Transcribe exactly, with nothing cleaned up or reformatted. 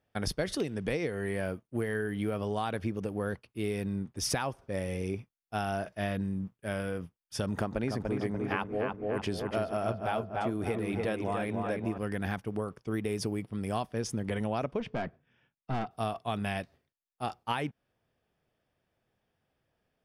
And especially in the Bay Area, where you have a lot of people that work in the South Bay uh, and uh, some companies, companies including Apple, Apple, which is, which is uh, about, about to hit a deadline, deadline that people are going to have to work three days a week from the office, and they're getting a lot of pushback uh, uh, on that. Uh, I